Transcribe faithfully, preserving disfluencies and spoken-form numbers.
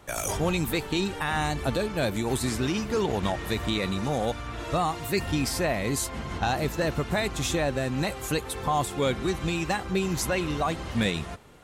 Morning, Vicky, and I don't know if yours is legal or not, Vicky, anymore, but Vicky says uh, if they're prepared to share their Netflix password with me, that means they like me.